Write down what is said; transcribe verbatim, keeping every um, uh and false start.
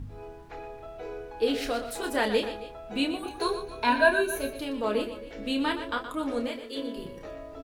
এই স্বচ্ছ জালে বিমূর্ত এগারোই সেপ্টেম্বরে বিমান আক্রমণের ইঙ্গিত।